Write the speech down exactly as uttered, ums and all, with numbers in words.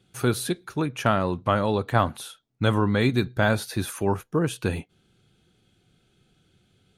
A sickly child by all accounts, never made it past his fourth birthday.